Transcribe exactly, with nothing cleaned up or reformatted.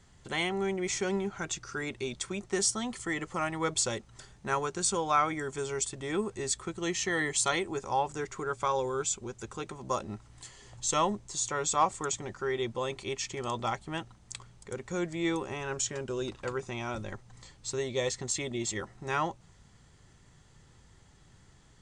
Today I'm going to be showing you how to create a tweet this link for you to put on your website. Now what this will allow your visitors to do is quickly share your site with all of their Twitter followers with the click of a button. So to start us off, we're just going to create a blank H T M L document. Go to code view, and I'm just going to delete everything out of there so that you guys can see it easier. Now